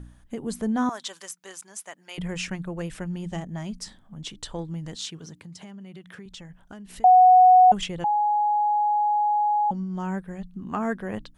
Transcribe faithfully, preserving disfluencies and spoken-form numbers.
It was the knowledge of this business that made her shrink away from me that night when she told me that she was a contaminated creature, unfit to associate. Oh, Margaret, Margaret.